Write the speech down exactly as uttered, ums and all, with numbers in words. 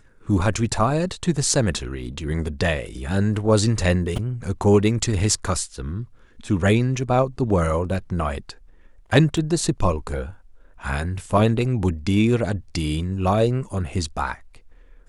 who had retired to the cemetery during the day and was intending, according to his custom, to range about the world at night, entered the sepulchre, and finding Buddir ad-Deen lying on his back,